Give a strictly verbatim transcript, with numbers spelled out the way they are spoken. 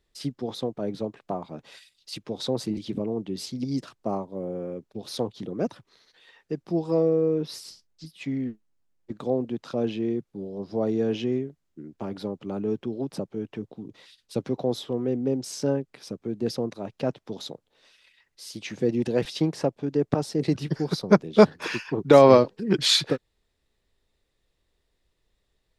six pour cent par exemple, par six pour cent, c'est l'équivalent de six litres par, euh, pour cent kilomètres. Et pour, euh, si tu fais grand de trajet pour voyager, euh, par exemple, à l'autoroute, ça peut te cou- ça peut consommer même cinq, ça peut descendre à quatre pour cent. Si tu fais du drifting, ça peut dépasser les dix pour cent déjà. Du coup, Non, c'est bah, je,